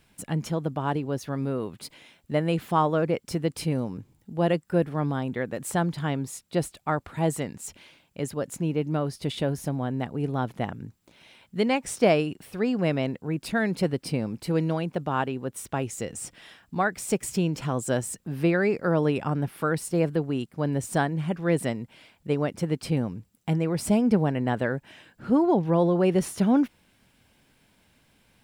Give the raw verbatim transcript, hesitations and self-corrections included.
until the body was removed. Then they followed it to the tomb. What a good reminder that sometimes just our presence is what's needed most to show someone that we love them. The next day, three women returned to the tomb to anoint the body with spices. Mark sixteen tells us, very early on the first day of the week, when the sun had risen, they went to the tomb, and they were saying to one another, "Who will roll away the stone